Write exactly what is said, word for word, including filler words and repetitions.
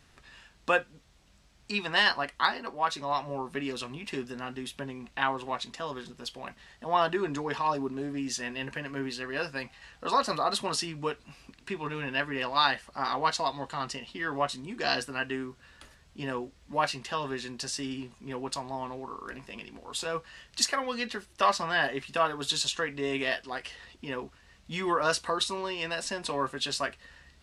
But even that, like, I end up watching a lot more videos on YouTube than I do spending hours watching television at this point. And while I do enjoy Hollywood movies and independent movies and every other thing, there's a lot of times I just want to see what people are doing in everyday life. I watch a lot more content here watching you guys than I do, you know, watching television to see, you know, what's on Law and Order or anything anymore. So just kind of want to get your thoughts on that. If you thought it was just a straight dig at, like, you know, you or us personally in that sense, or if it's just like,